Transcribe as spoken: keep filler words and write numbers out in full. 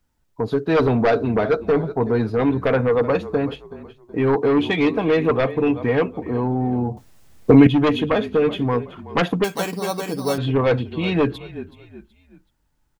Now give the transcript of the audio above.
Com certeza, um baita, um baita tempo, por dois anos, o cara joga bastante. Eu, eu cheguei também a jogar por um tempo, eu, eu me diverti bastante, mano. Mas tu prefere jogar do quê? Tu gosta de jogar de killer?